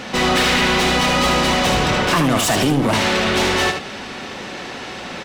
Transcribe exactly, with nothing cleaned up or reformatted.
A nosa lingua.